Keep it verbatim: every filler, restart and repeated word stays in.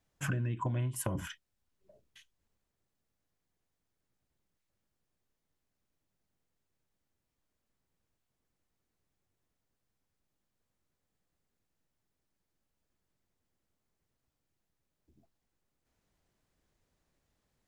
sofrendo aí como a gente sofre.